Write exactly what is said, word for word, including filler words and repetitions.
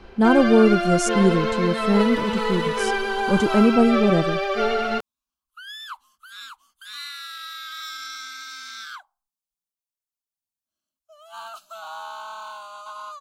Not a word of this either to your friend or to Phoebus, or to anybody whatever.